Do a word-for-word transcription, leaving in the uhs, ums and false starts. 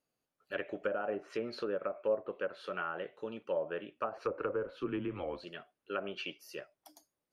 recuperare il senso del rapporto personale con i poveri passa attraverso l'elemosina, l'amicizia.